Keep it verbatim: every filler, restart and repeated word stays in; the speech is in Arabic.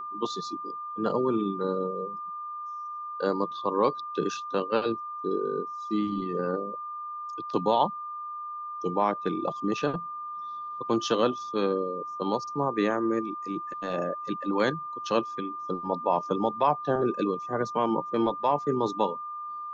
بص يا سيدي، أنا أول آه، ما اتخرجت اشتغلت آه، في آه، الطباعة، طباعة الأقمشة. فكنت شغال في في مصنع بيعمل ال- آه، الألوان. كنت شغال في ال- في المطبعة في المطبعة بتعمل الألوان. في حاجة اسمها الم- في المطبعة وفي المصبغة.